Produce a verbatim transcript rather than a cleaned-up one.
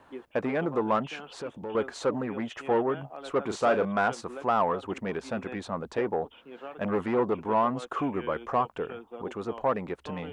At the end of the lunch, Seth Bullock suddenly reached forward, swept aside a mass of flowers which made a centerpiece on the table, and revealed a bronze cougar by Proctor, which was a parting gift to me.